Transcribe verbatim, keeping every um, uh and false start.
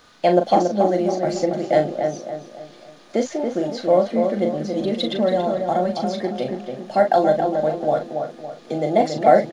and the possibilities are simply endless. This concludes four oh three Forbidden's video tutorial on AutoIT scripting, part eleven point one. In the next part,